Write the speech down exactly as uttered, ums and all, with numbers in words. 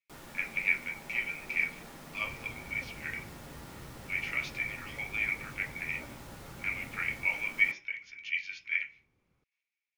and we have been given the gift of the Holy Spirit. We trust in your holy and perfect name, and we pray all of these things in Jesus' name.